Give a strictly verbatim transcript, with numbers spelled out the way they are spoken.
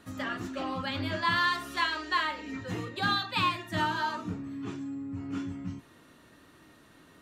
Start go when you lost somebody through your